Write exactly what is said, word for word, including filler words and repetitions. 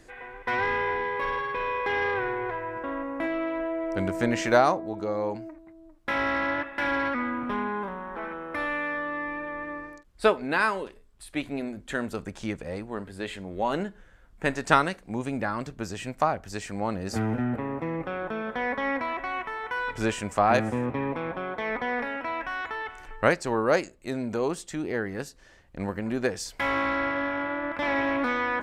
Then to finish it out, we'll go. So now, speaking in terms of the key of A, we're in position one, pentatonic, moving down to position five. Position one is position five. Right, so we're right in those two areas, and we're going to do this.